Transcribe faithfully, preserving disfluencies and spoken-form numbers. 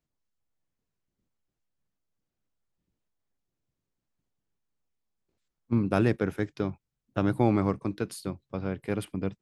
Mm, dale, perfecto. Dame como mejor contexto para saber qué responder.